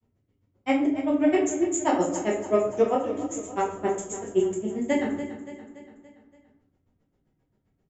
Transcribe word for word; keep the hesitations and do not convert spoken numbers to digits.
And from six hours have brought joy to participating in the